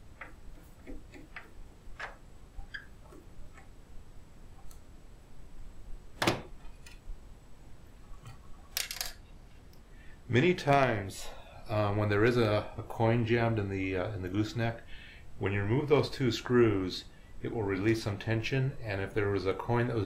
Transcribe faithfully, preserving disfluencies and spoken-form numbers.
Many times, um, when there is a, a coin jammed in the uh, in the gooseneck, when you remove those two screws, it will release some tension, and if there was a coin that was